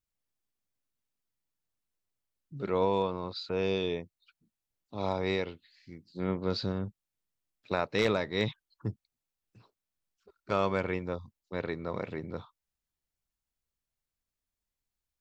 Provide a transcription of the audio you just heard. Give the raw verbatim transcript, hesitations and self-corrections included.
Bro, no sé. A ver, ¿qué qué me pasa? La tela, ¿qué? No, me rindo, me rindo, me rindo.